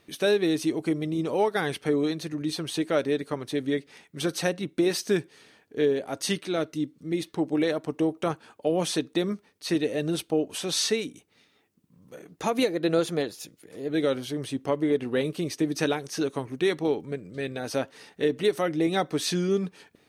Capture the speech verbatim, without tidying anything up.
stadig vil jeg sige, okay, men i en overgangsperiode, indtil du ligesom sikrer, at det her det kommer til at virke, så tag de bedste øh, artikler, de mest populære produkter, oversæt dem til det andet sprog, så se, påvirker det noget som helst? Jeg ved godt, så kan man sige, påvirker det rankings, det vil tage lang tid at konkludere på, men, men altså, øh, bliver folk længere på siden,